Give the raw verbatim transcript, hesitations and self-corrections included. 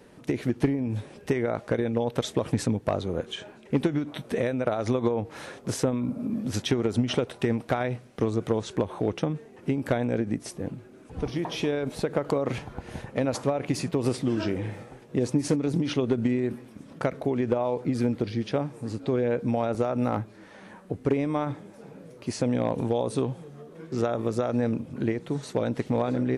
teh vitrin, tega, kar je noter, sploh nisem opazil več. In to je bil tudi en razlogov, da sem začel razmišljati o tem, kaj pravzaprav sploh hočem in kaj narediti s tem. Tržič je vsekakor ena stvar, ki si to zasluži. Jaz nisem razmišljal, da bi karkoli dal izven Tržiča, zato je moja zadnja oprema, ki sem jo vozil v zadnjem letu, v svojem tekmovalnem letu,